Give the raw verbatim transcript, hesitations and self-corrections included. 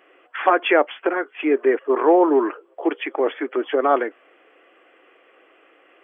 face abstracție de rolul Curții Constituționale